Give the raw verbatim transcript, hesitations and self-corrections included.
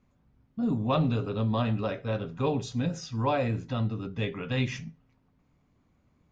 No wonder that a mind like that of Goldsmith's writhed under the degradation.